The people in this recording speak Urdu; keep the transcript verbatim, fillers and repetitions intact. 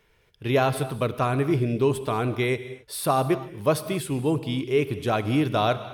ریاست برطانوی ہندوستان کے سابق وسطی صوبوں کی ایک جاگیردار